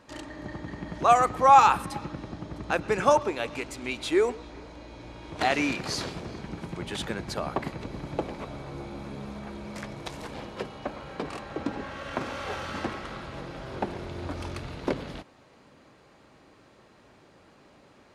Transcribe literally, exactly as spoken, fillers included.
Lara Croft! I've been hoping I'd get to meet you. At ease. We're just gonna talk.